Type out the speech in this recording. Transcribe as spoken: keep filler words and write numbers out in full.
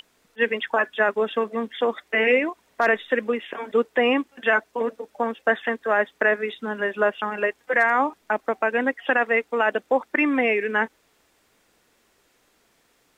Dia vinte e quatro de agosto houve um sorteio para a distribuição do tempo, de acordo com os percentuais previstos na legislação eleitoral. A propaganda que será veiculada por primeiro na